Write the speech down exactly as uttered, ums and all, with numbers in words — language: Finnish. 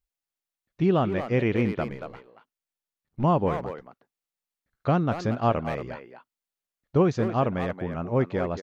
Tilanne eri rintamilla. Maavoimat. Kannaksen armeija. Toisen armeijakunnan oikealla